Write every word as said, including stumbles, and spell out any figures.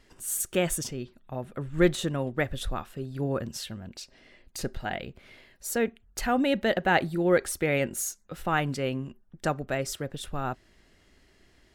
scarcity of original repertoire for your instrument to play. So tell me a bit about your experience finding double bass repertoire.